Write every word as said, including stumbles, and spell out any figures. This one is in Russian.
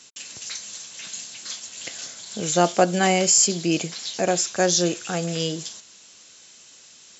западная сибирь расскажи о ней